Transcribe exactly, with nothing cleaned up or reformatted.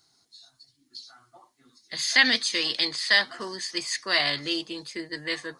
A cemetery encircles the square leading to the river below.